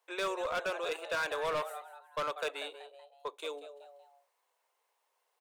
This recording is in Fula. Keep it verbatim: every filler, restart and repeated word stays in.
lewru adandu e hitande wolof kono kadi ko kewu